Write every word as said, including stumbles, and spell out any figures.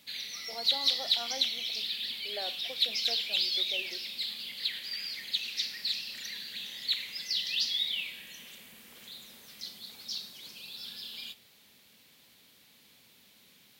pour atteindre Arraï du Cou, la prochaine station du Tōkaidō.